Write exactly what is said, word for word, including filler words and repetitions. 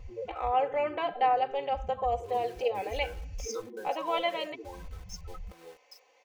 Allrounder development of the personality ആണ് അല്ലേ. അതുപോലെ തന്നെ